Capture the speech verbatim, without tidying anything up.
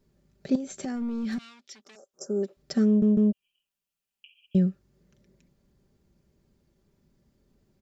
Please tell me how to get to Tang Avenue.